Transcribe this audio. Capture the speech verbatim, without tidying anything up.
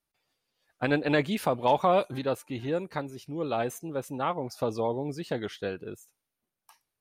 Einen Energieverbraucher wie das Gehirn kann sich nur leisten, wessen Nahrungsversorgung sichergestellt ist.